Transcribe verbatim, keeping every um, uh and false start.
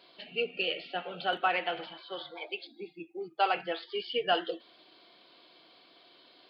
Diu que, segons el parer dels assessors mèdics, dificulta l'exercici del joc.